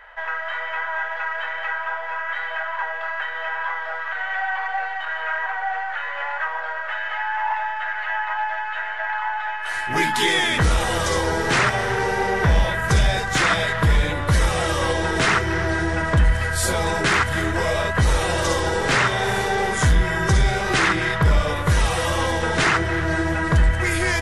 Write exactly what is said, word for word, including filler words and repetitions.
We get off that jack and go. So if you are close, you will lead the flow. We hit